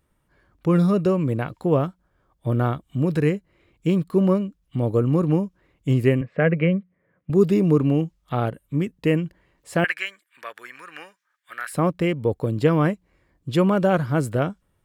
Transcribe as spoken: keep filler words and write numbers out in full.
ᱯᱟᱹᱲᱦᱟᱹ ᱫᱚ ᱢᱮᱱᱟᱜ ᱠᱚᱣᱟ ᱾ ᱚᱱᱟ ᱢᱩᱫᱽᱨᱮ ᱤᱧ ᱠᱩᱢᱟᱹᱝ ᱢᱚᱝᱜᱚᱞ ᱢᱩᱨᱢᱩ, ᱤᱧᱨᱮᱱ ᱥᱟᱰᱜᱮᱧ ᱵᱩᱫᱤ ᱢᱩᱨᱢᱩ ᱟᱨ ᱢᱤᱫᱴᱮᱱ ᱥᱟᱰᱜᱮᱧ ᱵᱟᱵᱩᱭ ᱢᱩᱨᱢᱩ, ᱚᱱᱟ ᱥᱟᱣᱛᱮ ᱵᱚᱠᱚᱧ ᱡᱟᱣᱟᱭ ᱡᱚᱢᱟᱫᱟᱨ ᱦᱟᱸᱥᱫᱟ